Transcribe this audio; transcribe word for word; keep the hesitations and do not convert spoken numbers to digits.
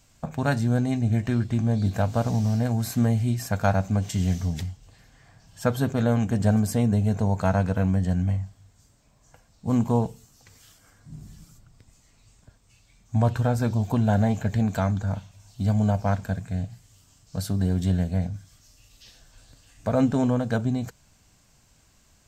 पूरा जीवन ही निगेटिविटी में बीता, पर उन्होंने उसमें ही सकारात्मक चीज़ें ढूंढी। सबसे पहले उनके जन्म से ही देखें तो वो कारागृह में जन्मे। उनको मथुरा से गोकुल लाना ही कठिन काम था। यमुना पार करके वसुदेव जी ले गए, परंतु उन्होंने कभी नहीं